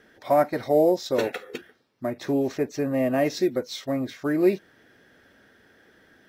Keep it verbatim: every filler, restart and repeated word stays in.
pocket hole so my tool fits in there nicely but swings freely.